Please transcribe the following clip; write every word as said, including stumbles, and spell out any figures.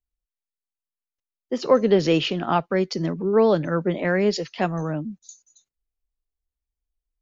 This organization operates in the rural and urban areas of Cameroon.